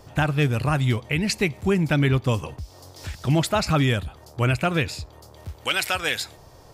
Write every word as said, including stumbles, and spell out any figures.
tarde de radio en este Cuéntamelo Todo. ¿Cómo estás, Javier? Buenas tardes. Buenas tardes.